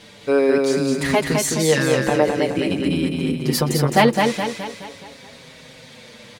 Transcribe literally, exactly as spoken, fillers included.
euh, qui traite aussi euh, pas mal des, des, des, de santé mentale.